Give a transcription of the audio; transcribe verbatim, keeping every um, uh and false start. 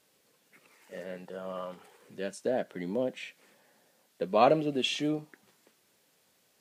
And um, that's that pretty much. The bottoms of the shoe,